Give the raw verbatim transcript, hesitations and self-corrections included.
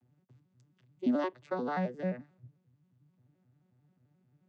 Electrolyzer.